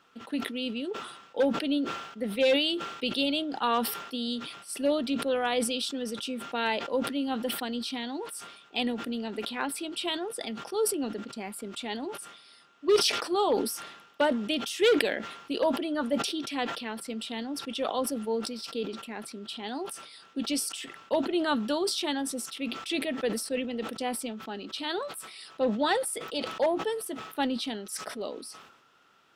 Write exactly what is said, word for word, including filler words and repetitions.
a quick review, opening the very beginning of the slow depolarization was achieved by opening of the funny channels and opening of the calcium channels and closing of the potassium channels, which close, but they trigger the opening of the T-type calcium channels, which are also voltage-gated calcium channels, which is opening of those channels is tr triggered by the sodium and the potassium funny channels, but once it opens, the funny channels close.